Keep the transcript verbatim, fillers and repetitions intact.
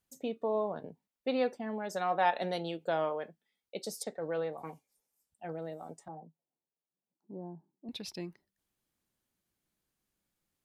people and video cameras and all that. And then you go, and it just took a really long, a really long time. Yeah. Interesting.